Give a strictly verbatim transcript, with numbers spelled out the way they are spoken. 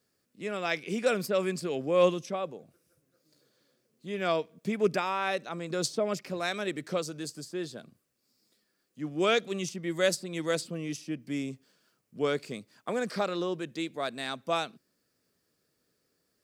You know, like, he got himself into a world of trouble. You know, people died. I mean, there's so much calamity because of this decision. You work when you should be resting. You rest when you should be working. I'm going to cut a little bit deep right now, but